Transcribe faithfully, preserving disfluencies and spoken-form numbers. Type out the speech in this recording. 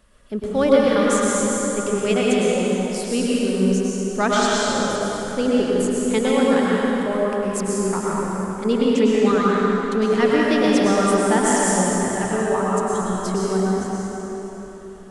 Employed in houses, they can wait at table, sweep rooms, brush floors, clean boots, handle a knife, fork, and spoon properly, and even drink wine, doing everything as well as the best servant that ever walked upon two legs.